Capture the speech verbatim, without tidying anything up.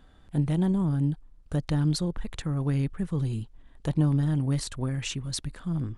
And then anon that damsel picked her away privily, that no man wist where she was become.